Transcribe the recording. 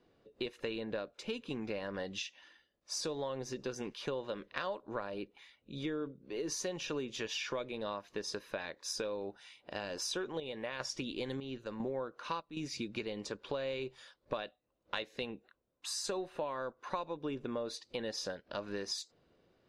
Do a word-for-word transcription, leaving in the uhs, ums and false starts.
if they end up taking damage, so long as it doesn't kill them outright, you're essentially just shrugging off this effect. So uh, certainly a nasty enemy the more copies you get into play, but I think so far probably the most innocent of this